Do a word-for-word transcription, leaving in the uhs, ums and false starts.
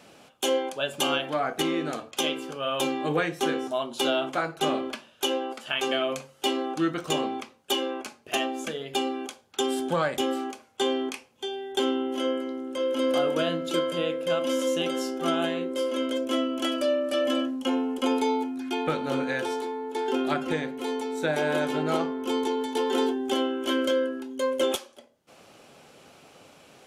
Where's my Ribena, H two O, Oasis, Monster, Fanta, Tango, Rubicon, Pepsi, Sprite. I went to pick up six Sprite, but noticed I picked seven up.